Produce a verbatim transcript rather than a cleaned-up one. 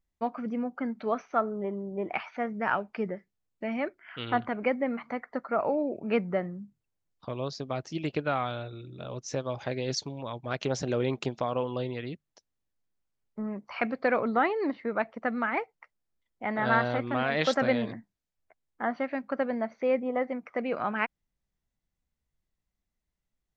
المواقف دي ممكن توصل لل... للإحساس ده أو كده، فاهم؟ امم. فأنت بجد محتاج تقرأه جدا. خلاص ابعتيلي كده على الواتساب او حاجه اسمه، او معاكي مثلا لو لينك ينفع اقراه اونلاين يا ريت. مم، تحب تقرأ أونلاين؟ مش بيبقى الكتاب معاك؟ يعني أنا آه شايفة إن مع قشطه الكتب يعني. إن... أنا شايفة إن الكتب النفسية دي لازم الكتاب يبقى معاك.